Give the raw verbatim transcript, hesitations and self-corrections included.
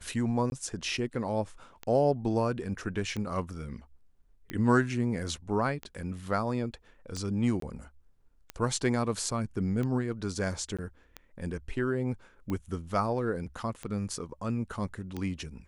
few months had shaken off all blood and tradition of them, emerging as bright and valiant as a new one, thrusting out of sight the memory of disaster and appearing with the valor and confidence of unconquered legion.